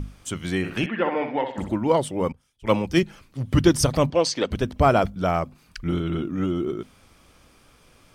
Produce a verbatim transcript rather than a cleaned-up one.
se faisait régulièrement voir sur le couloir, sur, sur la montée, ou peut-être certains pensent qu'il a peut-être pas la, la, le, le,